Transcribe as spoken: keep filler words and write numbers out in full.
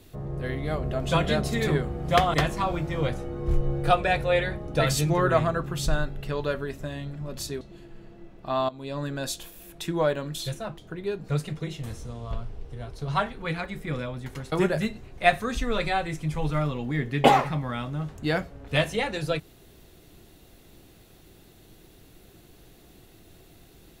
There you go. Dungeon, Dungeon two. two. Done. That's how we do it. Come back later. Dungeon Explored one hundred percent. Killed everything. Let's see. Um, we only missed two items. That's not pretty good. Those completionists will uh, get out. So how did you, wait? How do you feel? That was your first. Did, did, at first you were like, ah, these controls are a little weird. Did they come around though? Yeah. That's yeah. There's like.